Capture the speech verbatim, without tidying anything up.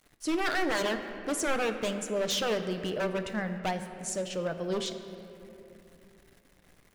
Sooner or later, this order of things will assuredly be overturned by the social revolution.